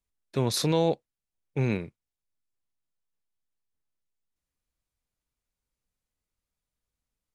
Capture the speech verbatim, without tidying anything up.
でもその、うん。